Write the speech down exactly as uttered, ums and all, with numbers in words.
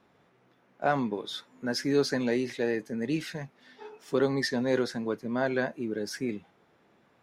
Ambos, nacidos en la isla de Tenerife, fueron misioneros en Guatemala y Brasil.